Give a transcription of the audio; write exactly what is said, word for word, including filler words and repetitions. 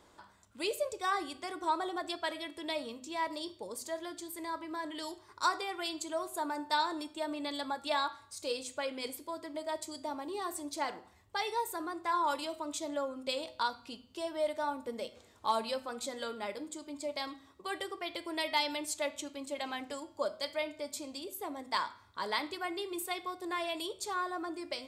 Recent గా ఇద్దరు భామల మధ్య పరిగెడుతున్న ఎన్టీఆర్ ని పోస్టర్ లో చూసిన అభిమానులు అదే రేంజ్ లో సమంత నిత్య మీనన్ల మధ్య స్టేజ్ పై మెరిసిపోతుండగా చూద్దామని ఆశించారు. పైగా సమంత ఆడియో ఫంక్షన్ లో ఉంటే ఆ కిక్కే వేరుగా ఉంటుంది. ఆడియో ఫంక్షన్ లో నడుం చూపించడం, బొడ్డుకు పెట్టుకున్న డైమండ్ స్టడ్ చూపించడం అంటూ కొత్త ట్రెండ్ తెచ్చింది సమంత. అలాంటివన్నీ మిస్ అయిపోతున్నాయని చాలా మంది